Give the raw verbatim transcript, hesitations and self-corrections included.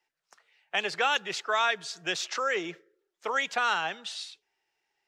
And as God describes this tree three times